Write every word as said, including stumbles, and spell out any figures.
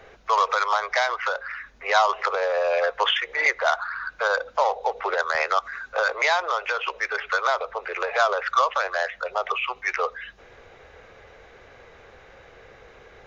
dove per mancanza di altre possibilità eh, o, oppure meno. Eh, mi hanno già subito esternato, appunto il legale Scrofani mi ha esternato subito